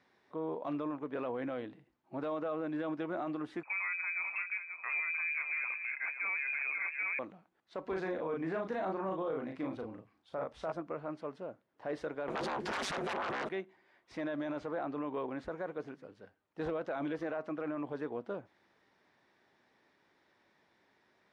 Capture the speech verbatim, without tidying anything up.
को आन्दोलनको बेला होइन अहिले हुँदा हुँदा अब निजामुद्दिन पनि आन्दोलन सिक सबै निजामुद्दिन आन्दोलन गयो भने के हुन्छ भन्नु शासन प्रशासन चल्छ थाई सरकारकै सेना मेना सबै आन्दोलन गयो भने सरकार कसरी चल्छ त्यसो भए त हामीले चाहिँ राजतन्त्र ल्याउन खोजेको हो त